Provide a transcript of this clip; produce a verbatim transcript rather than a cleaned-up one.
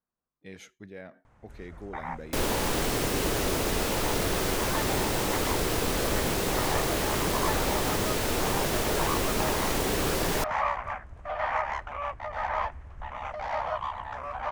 És ugye, oké, okay, Golembe is.